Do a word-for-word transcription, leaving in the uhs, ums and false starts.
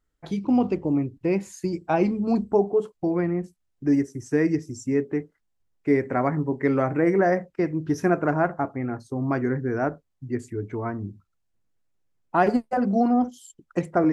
Aquí, como te comenté, sí, hay muy pocos jóvenes de dieciséis, diecisiete que trabajen, porque la regla es que empiecen a trabajar apenas son mayores de edad, dieciocho años. Hay algunos establecimientos